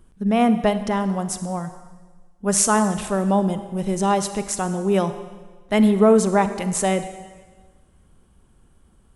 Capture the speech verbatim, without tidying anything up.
The man bent down once more, was silent for a moment with his eyes fixed on the wheel. Then he rose erect and said,